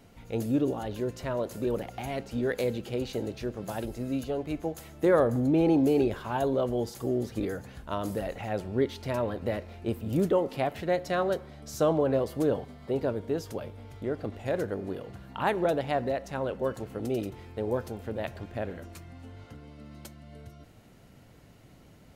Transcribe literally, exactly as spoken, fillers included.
and utilize your talent to be able to add to your education that you're providing to these young people, there are many, many high-level schools here um, that has rich talent that if you don't capture that talent, someone else will. Think of it this way, your competitor will. I'd rather have that talent working for me than working for that competitor.